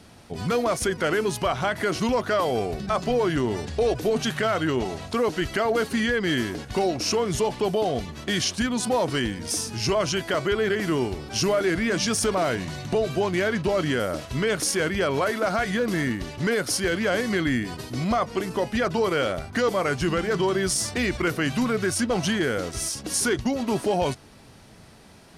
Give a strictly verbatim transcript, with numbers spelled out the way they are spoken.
Não aceitaremos barracas no local. Apoio: O Boticário, Tropical F M, Colchões Ortobon, Estilos Móveis, Jorge Cabeleireiro, Joalheria Giselai, Bomboniere Dória, Mercearia Laila Rayane, Mercearia Emily, Maprim Copiadora, Câmara de Vereadores e Prefeitura de Simão Dias. Segundo Forró.